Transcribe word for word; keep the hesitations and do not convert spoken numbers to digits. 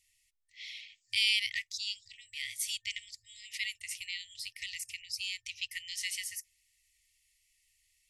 Eh, aquí en Colombia sí tenemos como diferentes géneros musicales que nos identifican. No sé si has escuchado